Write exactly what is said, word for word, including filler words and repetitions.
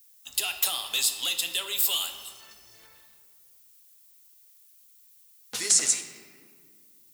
.com is legendary fun. This is